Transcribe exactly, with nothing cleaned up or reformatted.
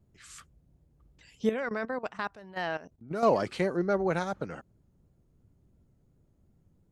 You don't remember what happened? Uh, no, I can't remember what happened to her.